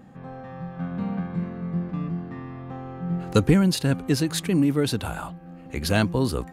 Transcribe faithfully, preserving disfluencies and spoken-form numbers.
The parent step is extremely versatile. Examples of